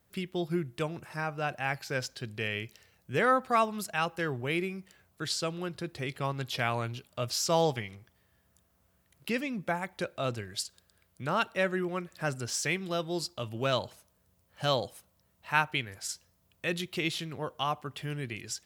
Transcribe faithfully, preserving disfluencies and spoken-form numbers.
people who don't have that access today, there are problems out there waiting for someone to take on the challenge of solving. Giving back to others. Not everyone has the same levels of wealth, health, happiness, education, or opportunities.